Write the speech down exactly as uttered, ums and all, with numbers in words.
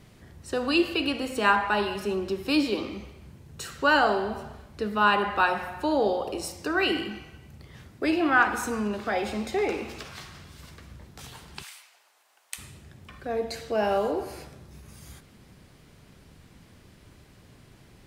So we figured this out by using division. twelve divided by four is three. We can write this in an equation too. Go twelve